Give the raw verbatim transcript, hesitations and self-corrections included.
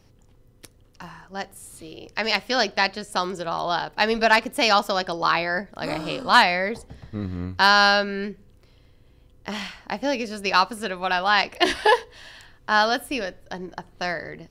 Uh, let's see. I mean, I feel like that just sums it all up. I mean, but I could say also like a liar. Like I hate liars. Mm-hmm. Um, I feel like it's just the opposite of what I like. uh, let's see what a, a third.